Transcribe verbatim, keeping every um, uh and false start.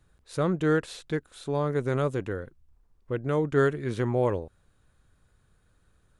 Some dirt sticks longer than other dirt, but no dirt is immortal.